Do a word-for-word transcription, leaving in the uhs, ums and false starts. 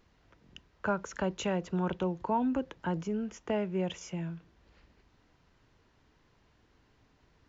как скачать мортал комбат одиннадцатая версия